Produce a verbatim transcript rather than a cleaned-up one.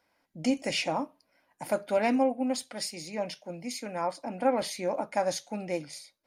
Dit això, efectuarem algunes precisions condicionals amb relació a cadascun d'ells.